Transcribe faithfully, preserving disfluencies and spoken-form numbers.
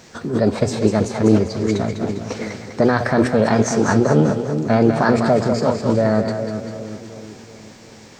dann fest für die ganze Familie zu gestalten. Danach kam Schritt eins zum anderen. Eine Veranstaltungsordnung wird